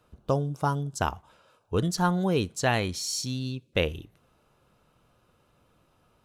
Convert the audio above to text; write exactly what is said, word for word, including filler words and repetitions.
东方早，文昌位在西北。